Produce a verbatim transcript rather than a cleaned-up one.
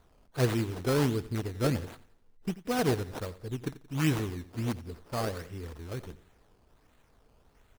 As he was going with me to Venice, he flattered himself that he could easily feed the fire he had lighted.